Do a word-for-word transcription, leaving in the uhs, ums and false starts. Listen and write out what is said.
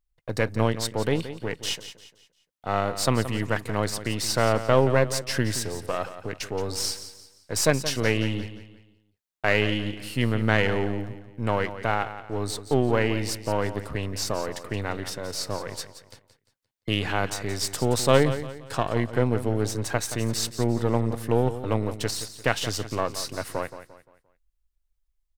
a dead knight's body, which uh, some of you recognise to be Sir Belred's True Silver, which was essentially a human male knight that was always by the Queen's side, Queen Alusair's side. He had his torso cut open with all his intestines sprawled along the floor, along with just gashes of blood left, right.